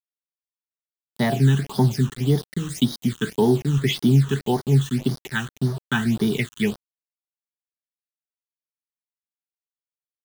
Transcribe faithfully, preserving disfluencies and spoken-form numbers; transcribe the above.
Ferner konzentrierte sich die Verfolgung bestimmter Ordnungswidrigkeiten beim B F J.